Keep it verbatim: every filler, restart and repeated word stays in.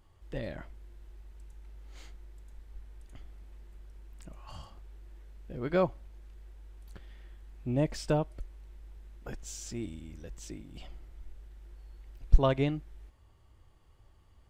There. Oh, there we go. Next up, let's see, let's see. Plugin.